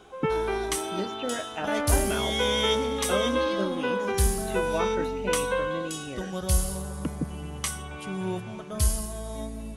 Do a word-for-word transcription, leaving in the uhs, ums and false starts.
Mister F. Plymouth owned the lease to Walker's Cave for many years.